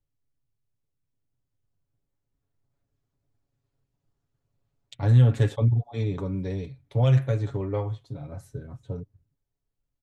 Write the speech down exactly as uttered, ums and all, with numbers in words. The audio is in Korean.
아니요, 제 전공이 이건데 동아리까지 그 올라가고 싶진 않았어요. 전